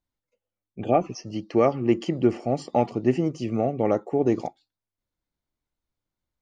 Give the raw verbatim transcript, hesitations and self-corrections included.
Grâce à cette victoire, l'équipe de France entre définitivement dans la cour des grands.